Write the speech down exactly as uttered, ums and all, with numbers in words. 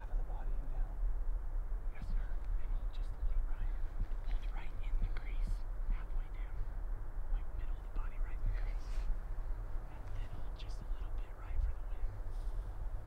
Out of the body and down. Yes, sir. And hold just a little, Ryan. Hold right in the crease, halfway down. Like middle of the body, right in the crease. And then hold just a little bit, right, for the wind.